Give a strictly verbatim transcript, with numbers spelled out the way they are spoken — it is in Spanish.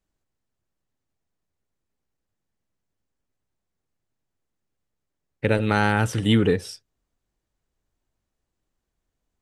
Eran más libres.